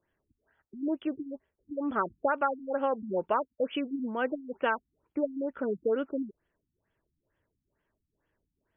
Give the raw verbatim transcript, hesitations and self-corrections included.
आमी कितें म्हापसा बाजार हो भोंवपाक अशी जी मजा आसा ती आनी खंयसरूच ना.